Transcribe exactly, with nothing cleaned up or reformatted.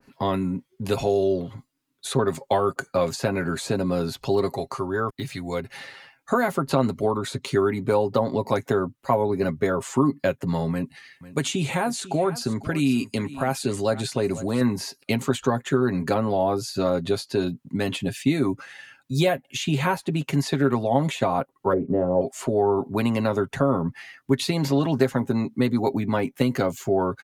on the whole sort of arc of Senator Sinema's political career, if you would. Her efforts on the border security bill don't look like they're probably going to bear fruit at the moment, but she has scored some pretty impressive legislative wins, infrastructure and gun laws, uh, just to mention a few. Yet she has to be considered a long shot right now for winning another term, which seems a little different than maybe what we might think of for